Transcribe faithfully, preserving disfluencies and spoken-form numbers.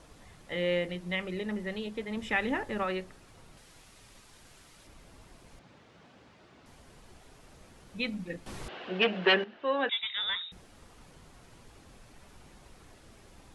آه نعمل لنا ميزانية كده نمشي عليها، ايه رأيك؟ جدا جدا. هو